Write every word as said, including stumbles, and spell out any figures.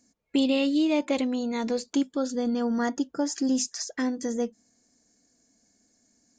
Pirelli determina dos tipos de neumáticos listos antes de